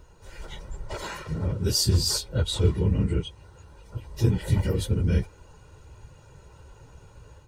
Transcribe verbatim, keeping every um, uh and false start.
Uh, this is episode one hundred. I didn't think I was going to make